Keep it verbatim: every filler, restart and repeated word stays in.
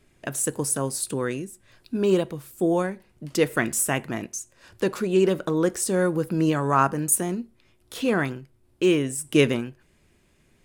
of Sickle Cell Stories, made up of four different segments. The Creative Elixir with Mia Robinson, Caring is Giving,